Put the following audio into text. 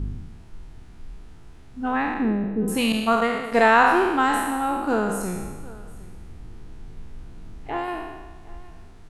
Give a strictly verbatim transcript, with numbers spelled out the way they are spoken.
Não é? Sim, é grave, mas não é o câncer.